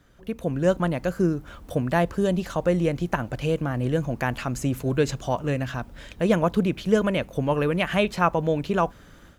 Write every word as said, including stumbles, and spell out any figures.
ที่ผมเลือกมาเนี่ยก็คือผมได้เพื่อนที่เขาไปเรียนที่ต่างประเทศมาในเรื่องของการทำซีฟู้ดโดยเฉพาะเลยนะครับแล้วอย่างวัตถุดิบที่เลือกมาเนี่ยผมบอกเลยว่าเนี่ยให้ชาวประมงที่เรา